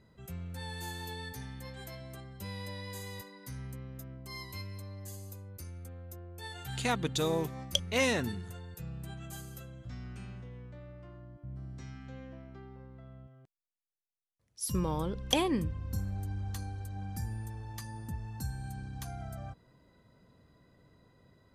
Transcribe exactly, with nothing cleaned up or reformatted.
Capital N. Small n.